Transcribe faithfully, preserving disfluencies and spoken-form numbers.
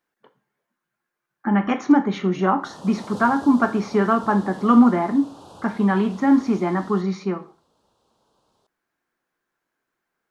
En aquests mateixos Jocs disputà la competició del pentatló modern, que finalitza en sisena posició.